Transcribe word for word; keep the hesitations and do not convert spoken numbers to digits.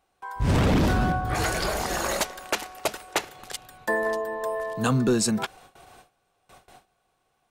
Numbers and